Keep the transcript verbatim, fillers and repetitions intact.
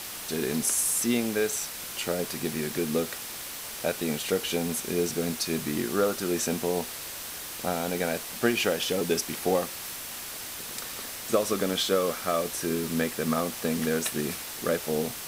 In seeing this, try to give you a good look at the instructions. It is going to be relatively simple, uh, and again, I'm pretty sure I showed this before. It's also going to show how to make the mount thing. There's the rifle